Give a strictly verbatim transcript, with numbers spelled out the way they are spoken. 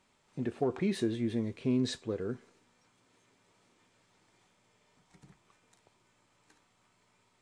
into four pieces using a cane splitter.